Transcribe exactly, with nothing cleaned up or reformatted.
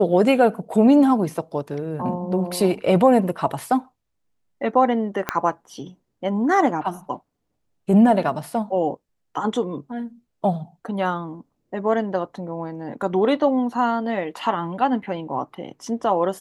어디 갈까 고민하고 있었거든. 너 혹시 어, 에버랜드 가봤어? 에버랜드 가봤지. 옛날에 아, 가봤어. 옛날에 가봤어? 어, 난 좀 아, 어, 그냥 에버랜드 같은 경우에는, 그러니까 놀이동산을 잘 안 가는 편인 것 같아. 진짜 어렸을